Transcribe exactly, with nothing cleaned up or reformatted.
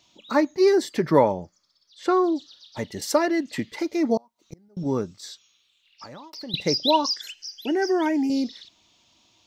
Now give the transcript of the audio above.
ideas to draw, so I decided to take a walk in the woods. I often take walks whenever I need